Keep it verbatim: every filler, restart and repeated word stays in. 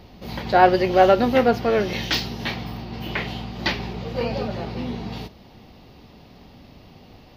चार बजे के बाद आ दूँ फिर बस पकड़ के।